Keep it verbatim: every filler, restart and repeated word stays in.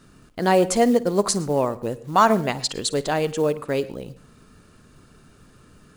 and I attended the Luxembourg with modern masters, which I enjoyed greatly.